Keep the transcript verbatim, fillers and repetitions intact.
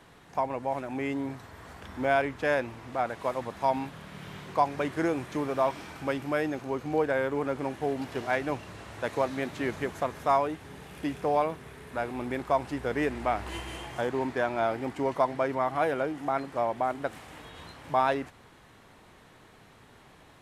ทอมระบอบเนี่ยมีแมรี่เจนบ้านแต่ก่อนอุปทอมกองใบเครื่องจูนตัวดอกไม่ไม่หนึ่งขบวนขโมยได้รู้ในขนมภูมิเฉียบไอ้นู่นแต่ก่อนเมียนจีบเพียบสัตว์เศร้าตีตัวได้มันเมียนกองจีตะเรียนบ้านไอ้รวมแต่งยมชัวกองใบมาให้แล้วบ้านก็บ้านดักใบ